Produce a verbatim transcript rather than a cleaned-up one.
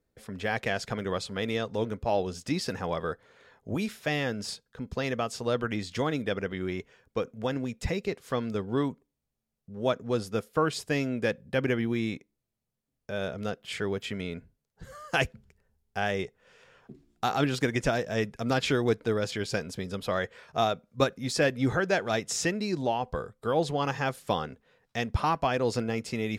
from Jackass coming to WrestleMania. Logan Paul was decent, however. We fans complain about celebrities joining W W E, but when we take it from the root, what was the first thing that W W E, uh, I'm not sure what you mean. I, I, I'm just going to get to, I, I, I'm not sure what the rest of your sentence means. I'm sorry. Uh, but you said, you heard that right. Cyndi Lauper, Girls Want to Have Fun, and Pop Idols in nineteen eighty,